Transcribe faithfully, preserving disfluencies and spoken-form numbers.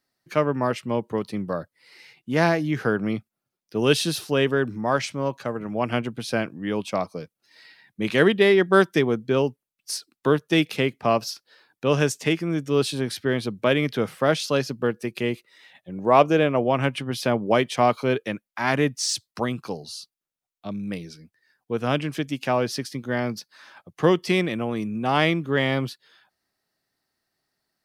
covered marshmallow protein bar. Yeah, you heard me. Delicious flavored marshmallow covered in one hundred percent real chocolate. Make every day your birthday with Bill's birthday cake puffs. Bill has taken the delicious experience of biting into a fresh slice of birthday cake and robbed it in a one hundred percent white chocolate and added sprinkles. Amazing. With one hundred fifty calories, sixteen grams of protein, and only nine grams